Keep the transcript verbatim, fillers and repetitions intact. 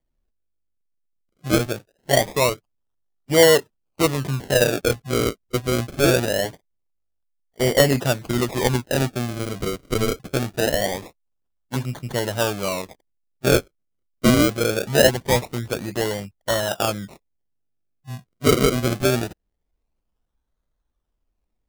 With a say, your citizen of the of the bird. Any country, look at any anything for the for the for the bird. You can contain a whole world. The the the the other things that you're doing. Uh um. The the the